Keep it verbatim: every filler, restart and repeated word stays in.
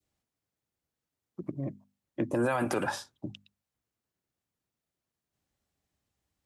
El tren de aventuras.